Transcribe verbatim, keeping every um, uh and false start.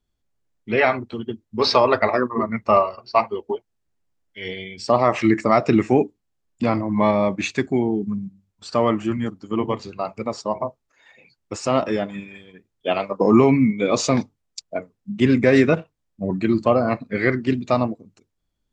ليه يا عم بتقول كده؟ بص هقول لك على حاجه بما ان انت صاحبي واخويا. إيه، الصراحه في الاجتماعات اللي فوق يعني هما بيشتكوا من مستوى الجونيور ديفلوبرز اللي عندنا الصراحه. بس انا يعني يعني انا بقول لهم إن اصلا يعني الجيل الجاي ده او الجيل اللي طالع يعني غير الجيل بتاعنا.